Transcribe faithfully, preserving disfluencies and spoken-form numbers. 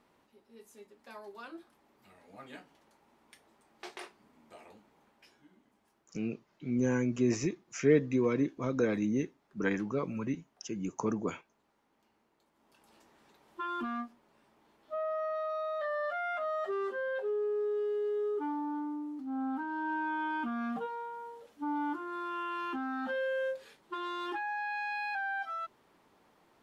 Let's see, the barrel one. Barrel one, yeah. Barrel two. Nyangezi Fred wari uhagarariye Bralirwa muri icyo gikorwa.